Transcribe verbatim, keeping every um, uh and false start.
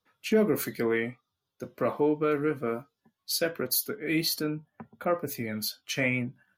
Geographically, the Prahovo River separates the Eastern Carpathian chain